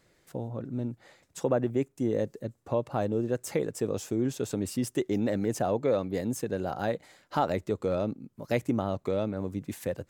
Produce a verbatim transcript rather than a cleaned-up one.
forhold. Men jeg tror bare, det er vigtigt at, at påpege noget af det, der taler til vores følelser, som i sidste ende er med til at afgøre, om vi ansætter eller ej, har rigtig, at gøre, rigtig meget at gøre med, hvorvidt vi fatter